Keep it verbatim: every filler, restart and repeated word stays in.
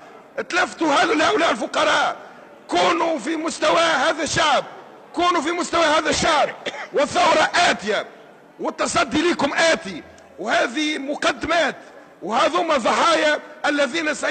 تلفتوا هؤلاء الفقراء، كونوا في مستوى هذا الشعب، كونوا في مستوى هذا الشعب، والثورة آتية والتصدي لكم آتي، وهذه مقدمات، وهذوما ضحايا الذين